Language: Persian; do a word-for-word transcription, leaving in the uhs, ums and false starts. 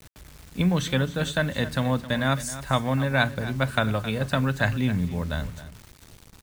این مشکلات داشتن اعتماد به نفس، توان رهبری و خلاقیتم را تحلیل می بردند.